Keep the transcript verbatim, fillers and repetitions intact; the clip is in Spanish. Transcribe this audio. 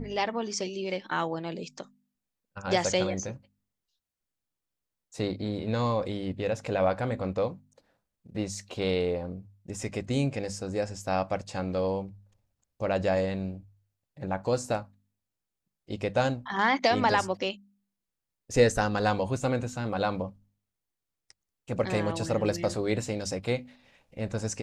el árbol y soy libre. Ah, bueno, listo. Ajá, Ya sé, ya sé. exactamente. Sí, y no, y vieras que la vaca me contó, dice que, dice que Tin, que en estos días estaba parchando por allá en, en la costa, y qué tan, Ah, estaba y en entonces, Malambo, ¿qué? sí, estaba en Malambo, justamente estaba en Malambo, que porque hay Ah, muchos bueno, árboles para bueno. subirse y no sé qué, entonces